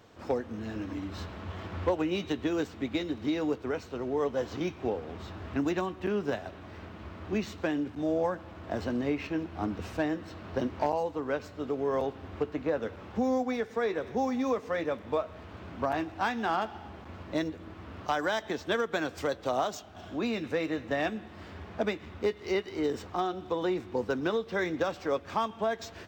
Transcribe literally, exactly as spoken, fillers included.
important enemies. What we need to do is to begin to deal with the rest of the world as equals, and we don't do that. We spend more as a nation on defense than all the rest of the world put together. Who are we afraid of? Who are you afraid of, Brian? I'm not. And Iraq has never been a threat to us. We invaded them. I mean, it, it is unbelievable. The military-industrial complex